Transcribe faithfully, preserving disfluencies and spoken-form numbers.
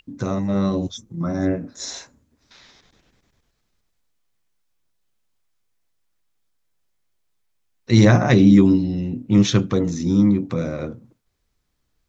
Então, Matt. E há aí um, e um champanhezinho para